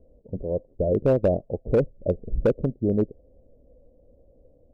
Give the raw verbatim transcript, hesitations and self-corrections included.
Konrad Steiger war Orchest als Second Unit